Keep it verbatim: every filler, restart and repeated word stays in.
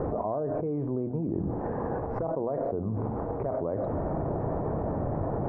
are occasionally needed. Cephalexin, Keflex,